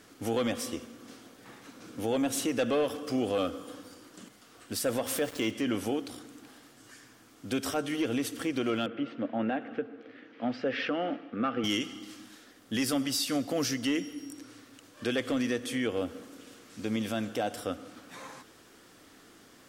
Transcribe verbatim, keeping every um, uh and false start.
vous remercier. Vous remercier d'abord pour euh, le savoir-faire qui a été le vôtre, de traduire l'esprit de l'olympisme en actes, en sachant marier les ambitions conjuguées de la candidature deux mille vingt-quatre